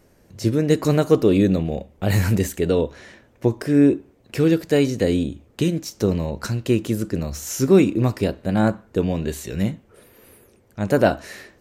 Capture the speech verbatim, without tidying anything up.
自分でこんなことを言うのもあれなんですけど、僕、協力隊時代、現地との関係築くのすごいうまくやったなって思うんですよね。あただ、